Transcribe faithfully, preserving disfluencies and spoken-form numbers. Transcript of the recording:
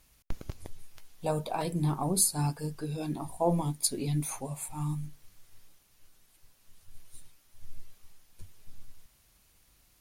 Laut eigener Aussage gehören auch Roma zu ihren Vorfahren.